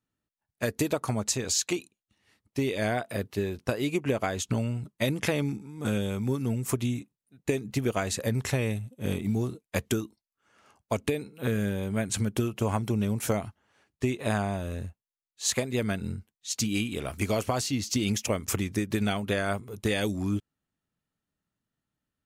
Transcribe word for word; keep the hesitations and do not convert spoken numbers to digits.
at det, der kommer til at ske, det er, at øh, der ikke bliver rejst nogen anklage øh, mod nogen, fordi den, de vil rejse anklage øh, imod, er død. Og den øh, mand, som er død, det var ham, du nævnte før, det er øh, Skandiamanden Stig E., eller vi kan også bare sige Stig Engstrøm, fordi det, det navn, det er, det er ude.